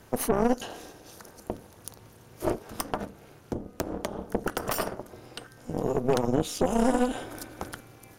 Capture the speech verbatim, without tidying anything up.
forward. A little bit on this side.